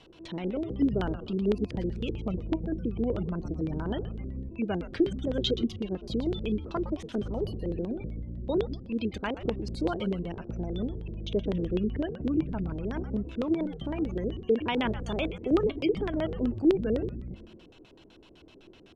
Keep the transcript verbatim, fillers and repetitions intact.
Teilung über die Musikalität von Puppe, Figur und Material, über künstlerische Inspiration im Kontext von Ausbildung und wie die drei ProfessorInnen der Abteilung, Stefanie Rinke, Julika Meyer und Florian Feisel, in einer Zeit ohne Internet und Google